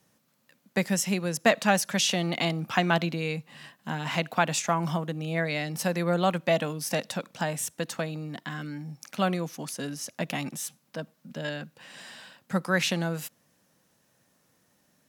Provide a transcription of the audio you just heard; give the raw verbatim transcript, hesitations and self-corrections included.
because he was baptised Christian and Paimarire uh, had quite a stronghold in the area. And so there were a lot of battles that took place between um, colonial forces against the the progression of